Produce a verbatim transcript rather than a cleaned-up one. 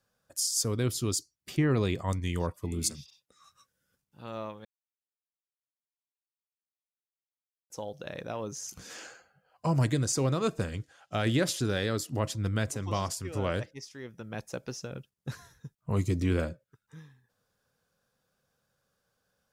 So this was purely on New York Palooza. Oh man. It's all day. That was Oh my goodness. So another thing, uh, yesterday I was watching the Mets in Boston play. The history of the Mets episode. Oh, we could do that.